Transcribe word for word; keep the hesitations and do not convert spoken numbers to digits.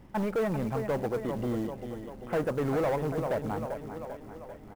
อันนี้ก็ยังเห็นทำตัวปกติดีใครจะไปรู้หรอว่าเขาคิดแบบนั้น